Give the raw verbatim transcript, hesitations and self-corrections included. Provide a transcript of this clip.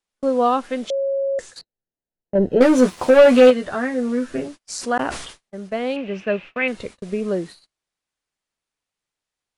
flew off and and ends of corrugated iron roofing slapped and banged as though frantic to be loose.